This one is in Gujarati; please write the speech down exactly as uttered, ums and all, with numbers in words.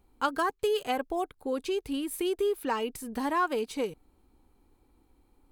અગાત્તી એરપોર્ટ કોચીથી સીધી ફ્લાઇટ્સ ધરાવે છે.